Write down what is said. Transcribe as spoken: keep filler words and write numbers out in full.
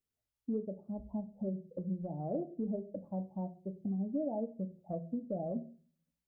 She is a podcast host as well. She hosts a podcast, Systemize Your Life with Kelsey Joe.